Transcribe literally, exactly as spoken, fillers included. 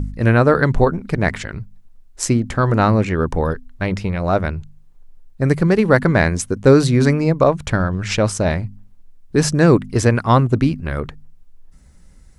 In another important connection, see Terminology Report, nineteen eleven, and the committee recommends that those using the above terms shall say, "This note is an on-the-beat note."